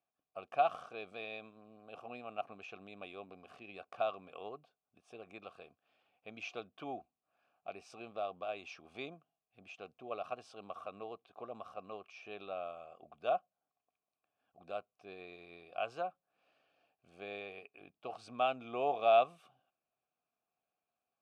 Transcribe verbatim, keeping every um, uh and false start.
על כך, ואיך אומרים, אנחנו משלמים היום במחיר יקר מאוד. אני רוצה להגיד לכם, הם השתלטו על עשרים וארבעה יישובים, הם השתלטו על אחת עשרה מחנות, כל המחנות של האוגדה, אוגדת אה, עזה, ותוך זמן לא רב,